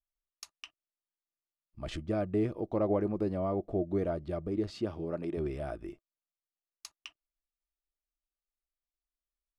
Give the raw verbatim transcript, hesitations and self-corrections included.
Mashujaa Day ũkoragwo arĩ mũthenya wa gũkũngũĩra njamba iria ciahũranĩire wĩyathi.